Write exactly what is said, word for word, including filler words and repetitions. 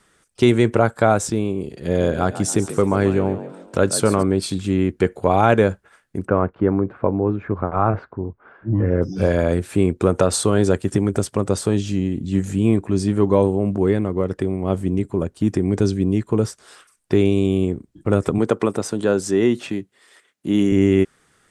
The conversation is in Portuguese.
Quem vem pra cá, assim, é, aqui sempre foi uma região tradicionalmente de pecuária, então aqui é muito famoso o churrasco, é, é, enfim, plantações. Aqui tem muitas plantações de, de vinho, inclusive o Galvão Bueno agora tem uma vinícola aqui, tem muitas vinícolas, tem planta- muita plantação de azeite.